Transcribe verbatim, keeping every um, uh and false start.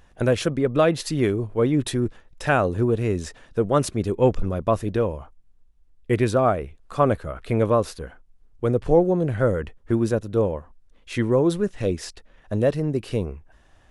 and I should be obliged to you were you to tell who it is that wants me to open my bothy door. It is I, Connachar, King of Ulster. When the poor woman heard who was at the door, she rose with haste and let in the king,